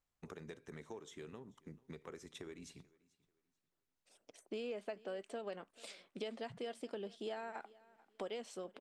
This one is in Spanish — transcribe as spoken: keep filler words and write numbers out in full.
comprenderte mejor, ¿sí o no? Me parece chéverísimo. Sí, exacto. De hecho, bueno, yo entré a estudiar psicología por eso,